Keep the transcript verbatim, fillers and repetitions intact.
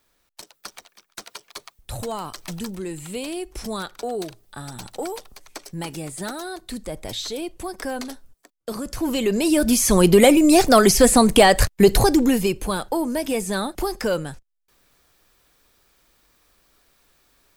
trois w point o un o magasin tout attaché point com. Retrouvez le meilleur du son et de la lumière dans le soixante-quatre, le w w w point o magasin point com.